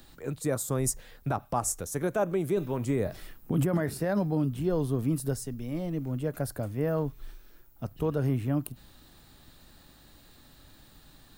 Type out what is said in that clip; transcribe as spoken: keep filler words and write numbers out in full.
e ações da pasta. Secretário, bem-vindo, bom dia. Bom dia, Marcelo, bom dia aos ouvintes da C B N, bom dia, Cascavel, a toda a região que